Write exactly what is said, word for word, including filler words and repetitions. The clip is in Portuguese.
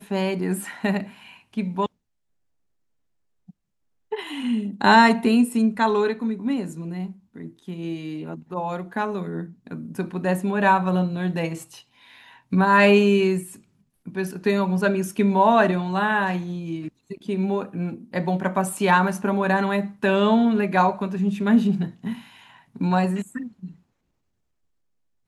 Férias. Que bom. Ai, tem sim, calor é comigo mesmo, né? Porque eu adoro calor. Eu- se eu pudesse, morava lá no Nordeste. Mas eu penso- eu tenho alguns amigos que moram lá e dizem que mo- é bom para passear, mas para morar não é tão legal quanto a gente imagina. Mas isso,